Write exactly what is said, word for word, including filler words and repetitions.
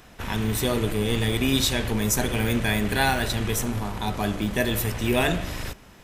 anunciado lo que es la grilla, comenzar con la venta de entradas, ya empezamos a, a palpitar el festival.